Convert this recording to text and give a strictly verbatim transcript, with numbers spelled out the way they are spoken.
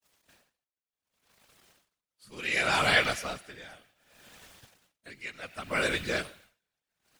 சூரிய நாராயண சாஸ்திரியார் என்ன தமிழறிஞர்